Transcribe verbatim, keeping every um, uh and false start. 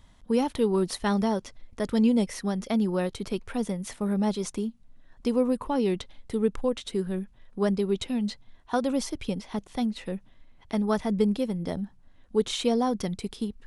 We afterwards found out that when eunuchs went anywhere to take presents for Her Majesty, they were required to report to her, when they returned, how the recipient had thanked her, and what had been given them, which she allowed them to keep.